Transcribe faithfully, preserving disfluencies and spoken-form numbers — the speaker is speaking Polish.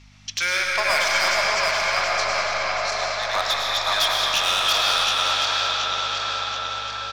Czy poważnie? Najbardziej się śmieszę, że...